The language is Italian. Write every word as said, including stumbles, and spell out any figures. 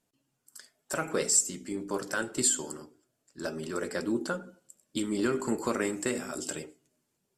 Tra questi i più importanti sono: la migliore caduta, il miglior concorrente e altri.